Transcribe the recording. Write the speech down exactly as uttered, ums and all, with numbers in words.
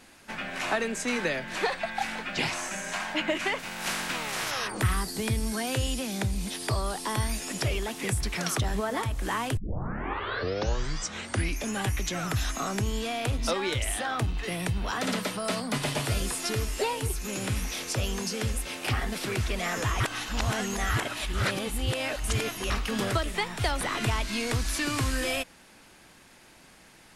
I didn't see you there. Yes. I've been waiting for a day like this to come struck like light. Beating like a drum on the edge oh, yeah. of something wonderful. Face to face with changes, kind of freaking out like one night. This year, I can work Perfecto. I got you too late.